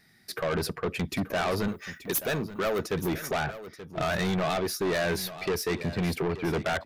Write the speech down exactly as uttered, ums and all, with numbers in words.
card is approaching two thousand. It's been relatively flat. Uh, and, you know, obviously as P S A continues to work through the back